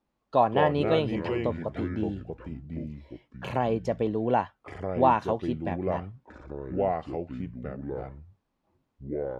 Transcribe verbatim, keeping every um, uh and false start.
ก่อนหน้านี้ก็ยังเห็นทำตัวปกติดีใครจะไปรู้ล่ะว่าเขาคิดแบบนั้นว่าเขาคิดแบบนั้นว่า